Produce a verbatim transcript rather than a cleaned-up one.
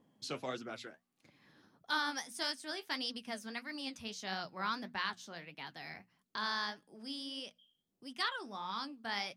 so far as The Bachelorette? Um, so it's really funny because whenever me and Tayshia were on The Bachelor together, uh, we we got along, but